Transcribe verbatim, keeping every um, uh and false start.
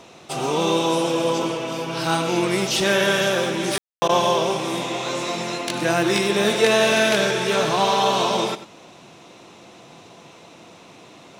تو همونی که میخوای دلیل گریه ها